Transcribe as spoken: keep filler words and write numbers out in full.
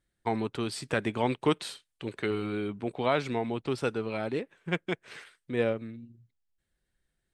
En moto aussi, t'as des grandes côtes, donc euh, bon courage, mais en moto, ça devrait aller. Mais euh,